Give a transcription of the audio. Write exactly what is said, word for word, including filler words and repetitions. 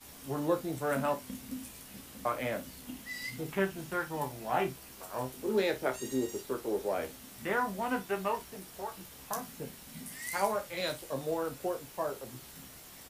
We're looking for help. Uh, ants. Because the circle of life, bro. What do ants have to do with the circle of life? They're one of the most important parts of it. How are ants a more important part of the